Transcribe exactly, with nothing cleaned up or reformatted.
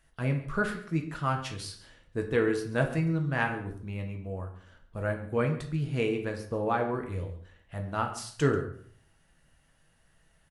I am perfectly conscious that there is nothing the matter with me anymore, but I am going to behave as though I were ill and not stir.